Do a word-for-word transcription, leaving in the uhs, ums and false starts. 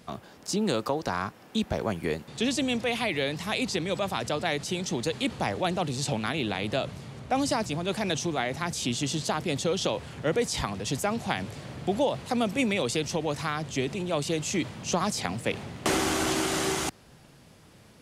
啊，金额高达一百万元。就是这名被害人，他一直没有办法交代清楚这一百万到底是从哪里来的。当下警方就看得出来，他其实是诈骗车手，而被抢的是赃款。不过他们并没有先戳破他，决定要先去抓抢匪。